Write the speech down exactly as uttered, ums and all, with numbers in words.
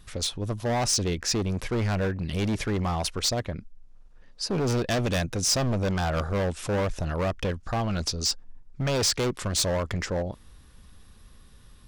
surface with a velocity exceeding three hundred eighty-three miles per second. So it is evident that some of the matter hurled forth in eruptive prominences may escape from solar control